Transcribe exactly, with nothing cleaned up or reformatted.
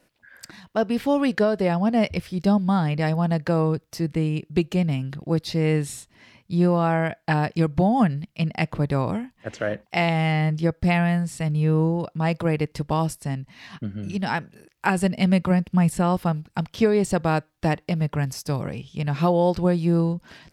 But before we go there, I want to, if you don't mind, I want to go to the beginning, which is you are uh, you're born in Ecuador. That's right. And your parents and you migrated to Boston. Mm-hmm. You know, I'm, as an immigrant myself, I'm I'm curious about that immigrant story. You know, how old were you?